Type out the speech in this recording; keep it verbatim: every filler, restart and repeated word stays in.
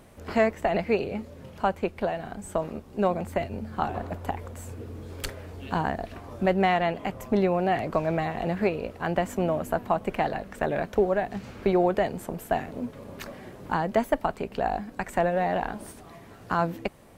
Högsta energi partiklarna som någonsin har upptäckts. Uh, med mer än ett miljoner gånger mer energi än det som nås av partikelacceleratorer på jorden som CERN. Uh, dessa partiklar accelereras av